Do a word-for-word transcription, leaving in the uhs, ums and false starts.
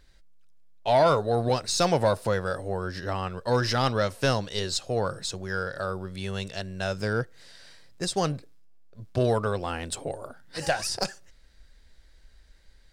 our or one some of our favorite horror genre or genre of film is horror. So we are reviewing another. This one borderlines horror. It does.